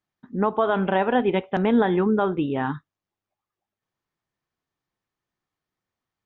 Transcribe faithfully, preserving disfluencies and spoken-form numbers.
No poden rebre directament la llum del dia.